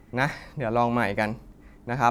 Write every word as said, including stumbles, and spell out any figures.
นะเดี๋ยวลองใหม่กันนะครับ